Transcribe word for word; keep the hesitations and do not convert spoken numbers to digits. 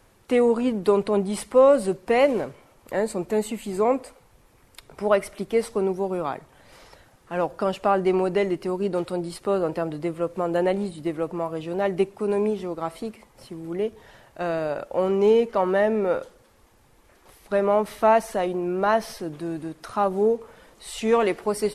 théories dont on dispose peinent, hein, sont insuffisantes pour expliquer ce renouveau rural. Alors, quand je parle des modèles, des théories dont on dispose en termes de développement, d'analyse du développement régional, d'économie géographique, si vous voulez, euh, on est quand même vraiment face à une masse de, de travaux sur les processus